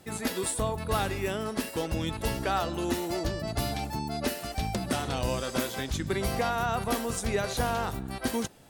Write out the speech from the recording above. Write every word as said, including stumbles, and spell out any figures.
Do sol clareando com muito calor. Tá na hora da gente brincar, vamos viajar.